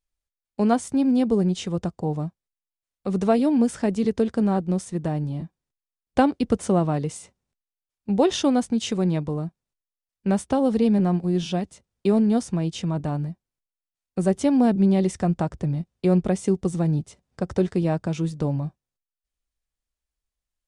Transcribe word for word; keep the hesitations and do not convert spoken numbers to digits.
У нас с ним не было ничего такого. Вдвоем мы сходили только на одно свидание. Там и поцеловались. Больше у нас ничего не было. Настало время нам уезжать, и он нес мои чемоданы. Затем мы обменялись контактами, и он просил позвонить, как только я окажусь дома.